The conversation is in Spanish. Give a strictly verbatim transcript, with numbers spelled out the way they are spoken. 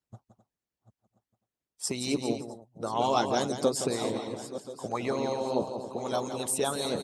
Sí, pues, no, bacán. Entonces, como yo, como la universidad me,